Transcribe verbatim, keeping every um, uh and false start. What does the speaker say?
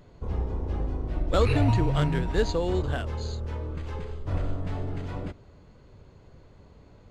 Welcome to Under This Old House.